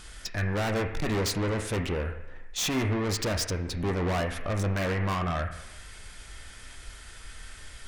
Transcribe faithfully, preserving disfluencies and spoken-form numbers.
and rather piteous little figure, she who was destined to be the wife of the merry monarch.